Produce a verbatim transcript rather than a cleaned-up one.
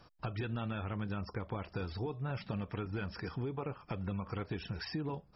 Аб'яднаная грамадзянская партыя згодная, што на прэзідэнцкіх выбарах ад дэмакратычных сілаў